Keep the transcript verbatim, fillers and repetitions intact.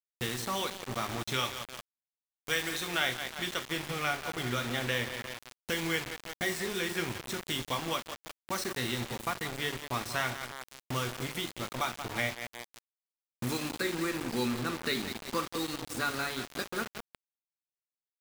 tế xã hội và môi trường. Về nội dung này, biên tập viên Hương Lan có bình luận nhan đề Tây Nguyên hãy giữ lấy rừng trước khi quá muộn, qua sự thể hiện của phát thanh viên Hoàng Sang. Mời quý vị và các bạn cùng nghe. Vùng Tây Nguyên gồm năm tỉnh Kon Tum, Gia Lai, Đắk Lắk,